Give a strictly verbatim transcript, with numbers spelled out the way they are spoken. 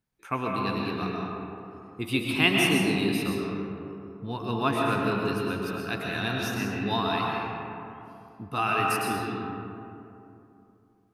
Probably gonna give up. If you can see the use of wh- why should I build this website? Okay, I understand why, but it's too